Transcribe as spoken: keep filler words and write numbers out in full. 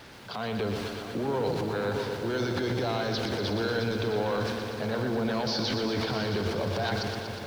kind of world where we're the good guys because we're in the door and everyone else is really kind of a back